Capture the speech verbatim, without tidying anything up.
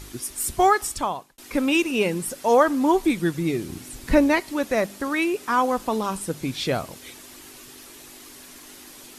sports talk, comedians, or movie reviews. Connect with that three-hour philosophy show.